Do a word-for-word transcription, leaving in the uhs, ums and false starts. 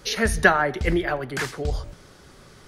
has died in the alligator pool.